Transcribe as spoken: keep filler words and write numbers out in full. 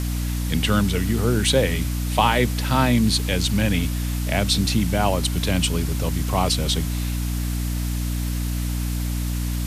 in terms of, you heard her say, five times as many absentee ballots potentially that they'll be processing.